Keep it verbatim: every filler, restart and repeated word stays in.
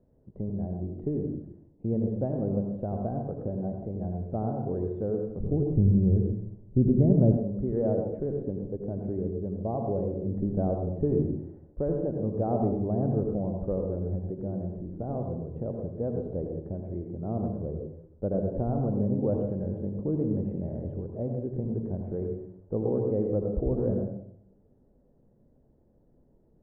nineteen ninety-two. He and his family went to South Africa in nineteen ninety-five, where he served for fourteen years. He began making periodic trips into the country of Zimbabwe in two thousand two. President Mugabe's land reform program had begun in two thousand, which helped to devastate the country economically. But at a time when many Westerners, including missionaries, were exiting the country, the Lord gave Brother Porter an